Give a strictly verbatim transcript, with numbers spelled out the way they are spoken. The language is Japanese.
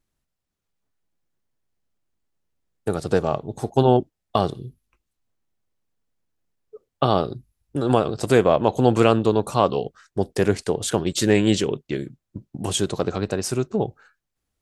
なんか例えば、ここの、あ、あ、まあ、例えば、まあ、このブランドのカードを持ってる人、しかもいちねん以上っていう募集とかでかけたりすると、